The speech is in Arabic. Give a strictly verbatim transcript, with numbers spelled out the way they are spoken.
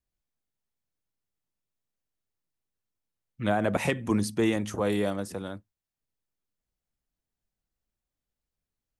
لا انا بحبه نسبيا شوية مثلا.